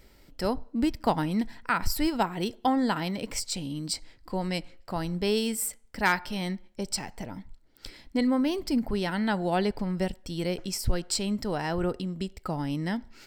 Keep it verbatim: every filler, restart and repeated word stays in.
Bitcoin ha sui vari online exchange come Coinbase, Kraken, eccetera. Nel momento in cui Anna vuole convertire i suoi cento euro in Bitcoin,